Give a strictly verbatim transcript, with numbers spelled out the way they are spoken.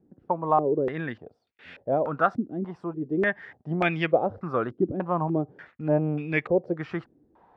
Formular oder ähnliches. Ja, und das sind eigentlich so die Dinge, die man hier beachten soll. Ich gebe einfach nochmal eine, eine kurze Geschichte